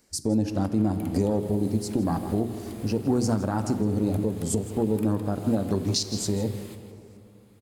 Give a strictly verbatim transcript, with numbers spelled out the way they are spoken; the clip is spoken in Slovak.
Spojené štáty má geopolitickú mapu, že ú es á vráti do hry ako zodpovedného partnera do diskusie